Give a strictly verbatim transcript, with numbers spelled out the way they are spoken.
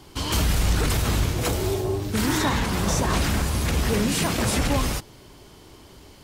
云上云下，人上之光。